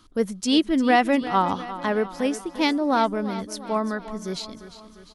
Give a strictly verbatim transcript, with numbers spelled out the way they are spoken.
With deep and reverent awe, I replaced the candelabrum in its former position.